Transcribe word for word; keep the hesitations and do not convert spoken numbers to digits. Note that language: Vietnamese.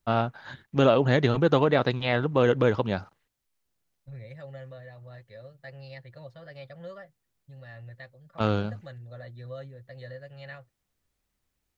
À, bơi lội cũng thế thì không biết tôi có đeo tai nghe lúc bơi bơi được không nhỉ? Tôi nghĩ không nên bơi đâu, bơi kiểu tai nghe thì có một số tai nghe chống nước ấy, nhưng mà người ta cũng không khuyến Ờ, khích mình gọi là vừa bơi vừa tăng giờ để tai nghe đâu.